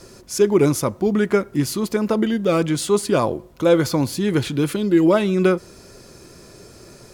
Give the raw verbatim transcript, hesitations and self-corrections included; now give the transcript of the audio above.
segurança pública e sustentabilidade social. Cleverson Sievert defendeu ainda